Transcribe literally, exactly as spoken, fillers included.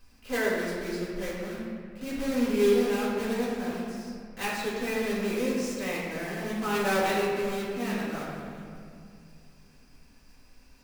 Carry this piece of paper. Keep it in view without giving offense. Ascertain if he is staying there and find out anything you can about him.